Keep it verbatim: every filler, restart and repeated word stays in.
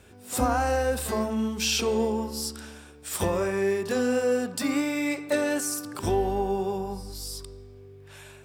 Fall vom Schoß, Freude, die ist groß.